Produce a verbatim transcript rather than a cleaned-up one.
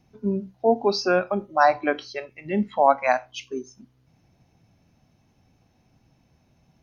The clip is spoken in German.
Krokusse und Maiglöckchen in den Vorgärten sprießen.